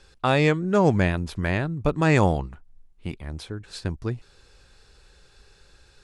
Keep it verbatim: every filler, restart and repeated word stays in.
"I am no man's man but my own," he answered simply.